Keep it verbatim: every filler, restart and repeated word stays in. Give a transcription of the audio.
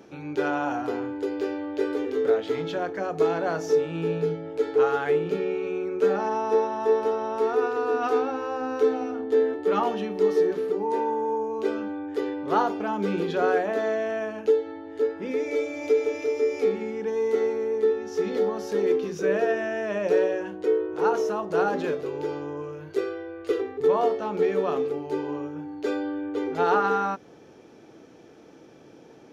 Ainda pra gente acabar assim, ainda. Pra onde você for, lá pra mim já é. Irei, se você quiser. A saudade é dor, volta meu amor. Ah.